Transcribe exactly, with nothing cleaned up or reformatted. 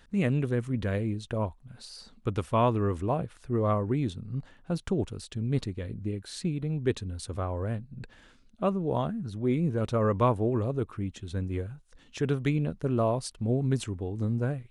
The end of every day is darkness, but the Father of life, through our reason, has taught us to mitigate the exceeding bitterness of our end. Otherwise, we that are above all other creatures in the earth should have been at the last more miserable than they.